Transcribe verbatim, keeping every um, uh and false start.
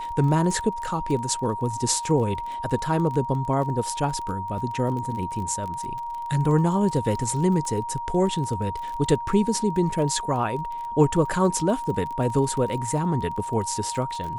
The manuscript copy of this work was destroyed at the time of the bombardment of Strasbourg by the Germans in eighteen seventy, and our knowledge of it is limited to portions of it which had previously been transcribed or to accounts left of it by those who had examined it before its destruction.